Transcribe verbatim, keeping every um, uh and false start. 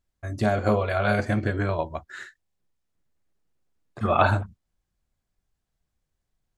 你进来陪我聊聊天，陪陪我吧，对吧？